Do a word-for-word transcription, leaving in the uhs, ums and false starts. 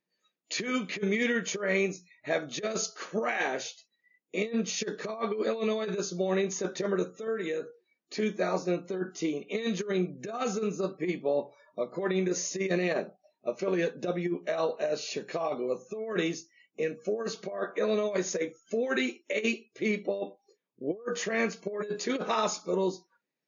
Two commuter trains have just crashed in Chicago, Illinois this morning, September the thirtieth, two thousand thirteen, injuring dozens of people, according to C N N, affiliate W L S Chicago. Authorities in Forest Park, Illinois say forty-eight people were transported to hospitals